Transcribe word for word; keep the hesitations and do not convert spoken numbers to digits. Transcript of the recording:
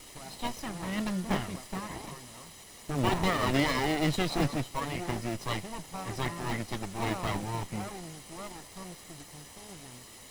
just a random goofy guy. No, no, yeah, it's just, it's just funny because it's like, it's like, like it's like a boy if I will, if you...